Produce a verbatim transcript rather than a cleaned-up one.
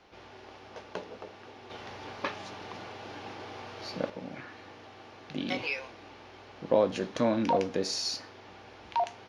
So the raw Jetone of this